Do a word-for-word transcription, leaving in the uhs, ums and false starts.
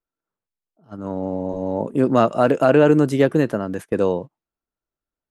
あのーよまあ、あるあるあるの自虐ネタなんですけど、